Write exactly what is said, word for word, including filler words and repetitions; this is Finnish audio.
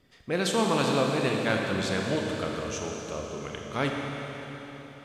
Meillä suomalaisilla on veden käyttämiseen mutkaton suhtautuminen. Kaikki